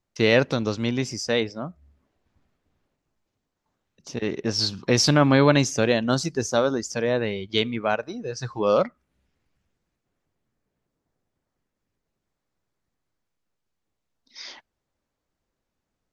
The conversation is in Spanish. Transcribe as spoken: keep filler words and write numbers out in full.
Cierto, en dos mil dieciséis, ¿no? Sí, es, es una muy buena historia. No sé si te sabes la historia de Jamie Vardy, de ese jugador.